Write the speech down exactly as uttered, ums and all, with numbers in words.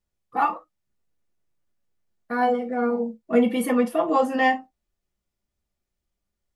Qual? Ah, legal. One Piece é muito famoso, né?